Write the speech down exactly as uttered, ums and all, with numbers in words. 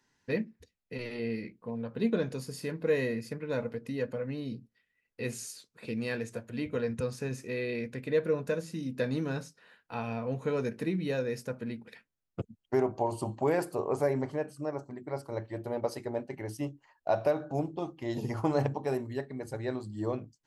¿sí? Eh, con la película, entonces siempre, siempre la repetía. Para mí es genial esta película. Entonces, eh, te quería preguntar si te animas a un juego de trivia de esta película. Pero por supuesto, o sea, imagínate, es una de las películas con la que yo también básicamente crecí, a tal punto que llegó una época de mi vida que me sabía los guiones.